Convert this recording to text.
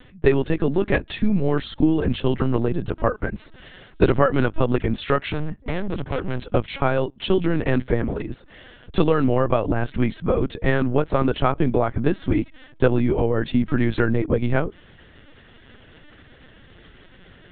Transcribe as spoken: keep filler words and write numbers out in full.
They will take a look at two more school and children-related departments, the Department of Public Instruction and the Department of Child, Children and Families. To learn more about last week's vote and what's on the chopping block this week, W O R T producer Nate Wegehout